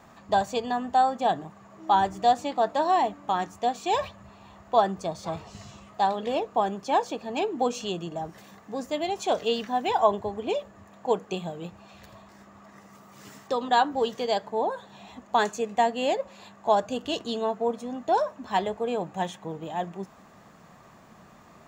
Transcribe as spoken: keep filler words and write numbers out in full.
দশের নামটাও জানো, পাঁচ দশে কত হয়? পাঁচ দশে পঞ্চাশ হয়। তাহলে পঞ্চাশ এখানে বসিয়ে দিলাম। বুঝতে পেরেছো? এইভাবে অঙ্কগুলি করতে হবে। তোমরা বইতে দেখো পাঁচের দাগের ক থেকে ইং পর্যন্ত ভালো করে অভ্যাস করবে। আর